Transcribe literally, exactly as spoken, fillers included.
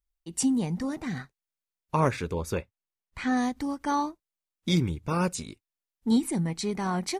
今年多大？二十多岁。他多高？一米八几。你怎么知道这